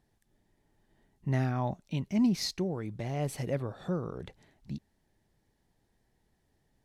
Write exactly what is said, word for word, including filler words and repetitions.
Now, in any story Baz had ever heard, the